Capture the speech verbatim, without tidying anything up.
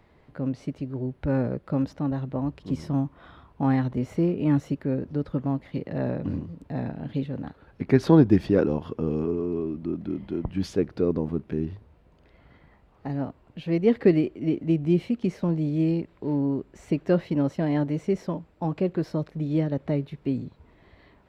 comme Citigroup, euh, comme Standard Bank, qui mmh. sont en R D C, et ainsi que d'autres banques euh, mmh. euh, régionales. Et quels sont les défis alors euh, de, de, de, du secteur dans votre pays? Alors, je vais dire que les, les, les défis qui sont liés au secteur financier en R D C sont en quelque sorte liés à la taille du pays.